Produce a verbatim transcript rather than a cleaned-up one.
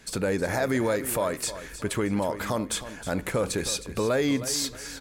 Today, the heavyweight fight between Mark Hunt and Curtis Blaydes.